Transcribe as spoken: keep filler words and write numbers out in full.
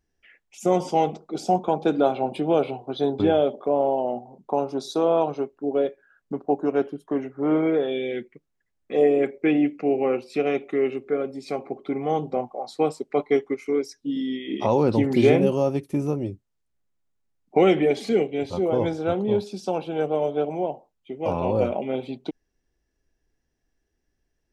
Sans, sans, sans compter de l'argent, tu vois, genre, j'aime Oui, bien quand, quand je sors, je pourrais me procurer tout ce que je veux et, et payer pour, euh, je dirais que je paie l'addition pour tout le monde, donc en soi, c'est pas quelque chose ah qui, ouais, qui donc me tu es gêne. généreux avec tes amis. Oui, bien sûr, bien sûr, et D'accord, mes amis d'accord. aussi sont généreux envers moi, tu vois, Ah genre, ouais. euh, on m'invite